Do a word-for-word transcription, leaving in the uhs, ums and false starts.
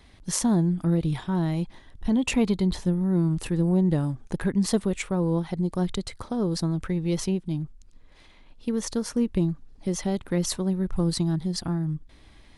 The sun, already high, penetrated into the room through the window, the curtains of which Raoul had neglected to close on the previous evening. He was still sleeping, his head gracefully reposing on his arm.